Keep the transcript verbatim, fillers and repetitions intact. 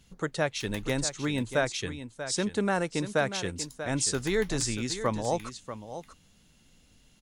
protection against reinfection, symptomatic infections, and severe disease from all